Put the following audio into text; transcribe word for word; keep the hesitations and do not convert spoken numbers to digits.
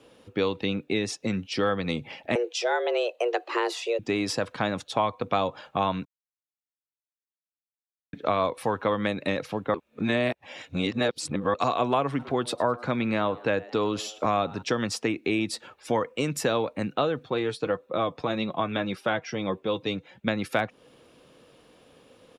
building is in Germany. And Germany in the past few days have kind of talked about um, Uh, for government and for government, a lot of reports are coming out that those uh, the German state aids for Intel and other players that are uh, planning on manufacturing or building manufacturing